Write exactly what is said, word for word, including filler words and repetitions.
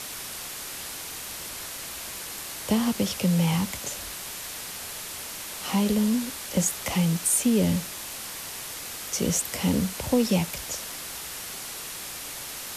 Da habe ich gemerkt, Heilung ist kein Ziel, sie ist kein Projekt.